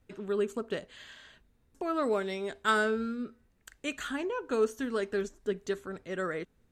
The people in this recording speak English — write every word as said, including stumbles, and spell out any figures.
really flipped it. Spoiler warning, um, it kind of goes through, like, there's, like, different iterations